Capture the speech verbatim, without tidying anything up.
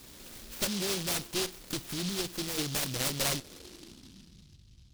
समझो इस बात को कि सीबीएसई ने इस बार बहुत बड़ा